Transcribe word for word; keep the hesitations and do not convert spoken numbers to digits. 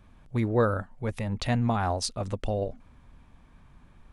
We were within ten miles of the pole.